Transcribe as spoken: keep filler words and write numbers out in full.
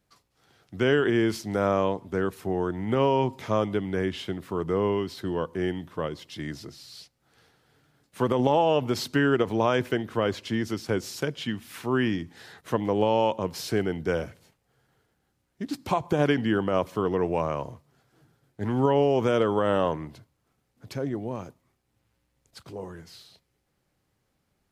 There is now, therefore, no condemnation for those who are in Christ Jesus. For the law of the Spirit of life in Christ Jesus has set you free from the law of sin and death. You just pop that into your mouth for a little while and roll that around. I tell you what, it's glorious.